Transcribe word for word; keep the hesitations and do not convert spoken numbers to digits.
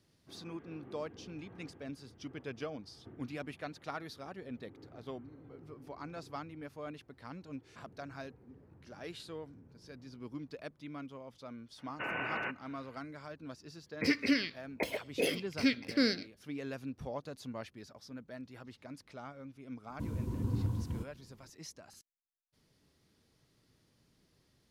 absoluten deutschen Lieblingsbands ist Jupiter Jones. Und die habe ich ganz klar durchs Radio entdeckt. Also woanders waren die mir vorher nicht bekannt und habe dann halt gleich so, das ist ja diese berühmte App, die man so auf seinem Smartphone hat und einmal so rangehalten, was ist es denn? ähm, da habe ich viele Sachen irgendwie. drei elf Porter zum Beispiel ist auch so eine Band, die habe ich ganz klar irgendwie im Radio entdeckt. Ich habe das gehört, wie so, was ist das?